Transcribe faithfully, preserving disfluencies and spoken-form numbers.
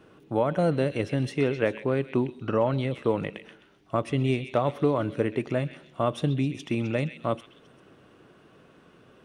What are the essentials required to draw a flow net? Option A, top flow and ferritic line. Option B, streamline. Op